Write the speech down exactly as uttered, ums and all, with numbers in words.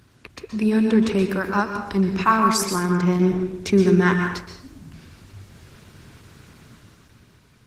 The Undertaker up and power slammed him to the mat.